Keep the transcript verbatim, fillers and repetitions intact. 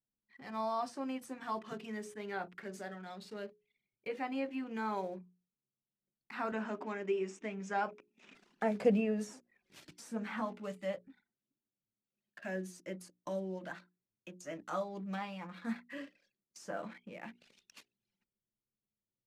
And I'll also need some help hooking this thing up because I don't know. So if, if any of you know how to hook one of these things up, I could use some help with it because it's old. It's an old man. So, yeah.